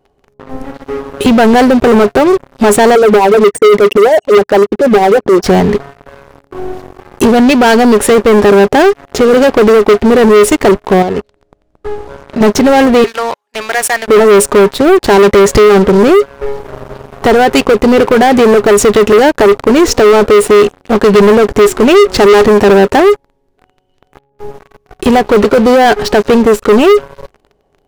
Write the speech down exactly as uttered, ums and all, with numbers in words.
ఈ బంగాళదుంపలు మొత్తం మసాలాలో బాగా మిక్స్ అయ్యేటట్లుగా ఇలా కలుపుతూ బాగా ఫ్రై చేయండి. ఇవన్నీ బాగా మిక్స్ అయిపోయిన తర్వాత చివరిగా కొద్దిగా కొత్తిమీర వేసి కలుపుకోవాలి. నచ్చిన వాళ్ళు దీనిలో నిమ్మరసాన్ని కూడా వేసుకోవచ్చు, చాలా టేస్టీగా ఉంటుంది. తర్వాత ఈ కొత్తిమీర కూడా దీనిలో కలిసేటట్లుగా కలుపుకుని స్టవ్ ఆపేసి ఒక గిన్నెలోకి తీసుకుని చల్లారిన తర్వాత ఇలా కొద్ది కొద్దిగా స్టఫింగ్ తీసుకుని